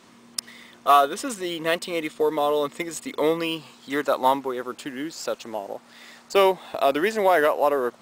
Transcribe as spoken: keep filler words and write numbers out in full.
Uh, this is the nineteen eighty-four model, and I think it's the only year that Lawnmower ever produced such a model. So uh, the reason why I got a lot of